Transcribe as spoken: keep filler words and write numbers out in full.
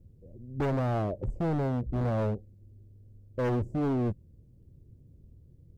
been uh, streaming, you know, a series